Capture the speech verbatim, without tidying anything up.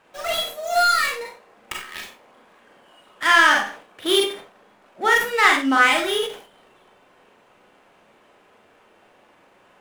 Leaf one! Uh, Peep, wasn't that my leaf?